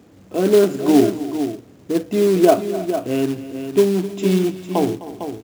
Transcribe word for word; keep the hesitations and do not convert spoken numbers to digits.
Ernest Goh Matthew Yap and Tung Chye Hong